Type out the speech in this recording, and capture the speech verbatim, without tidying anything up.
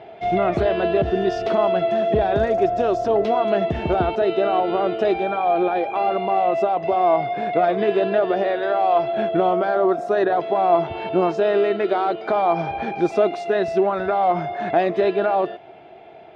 You know what I'm saying? My definition coming. Yeah, Link is just so woman. Like I'm taking off, I'm taking off like Audemars softball. Like nigga never had it all. No matter what to say that fall. You know what I'm saying? Little nigga I call. The circumstances want it all. I ain't taking off.